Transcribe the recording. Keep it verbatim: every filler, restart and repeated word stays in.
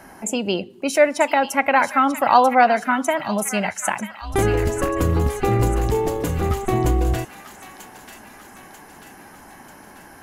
T V. Be sure to check out Tekka dot com for all of our other content, and we'll see you next time.